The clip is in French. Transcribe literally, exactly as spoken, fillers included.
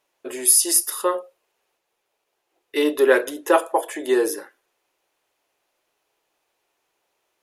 Du sistre et de la guitare portugaise.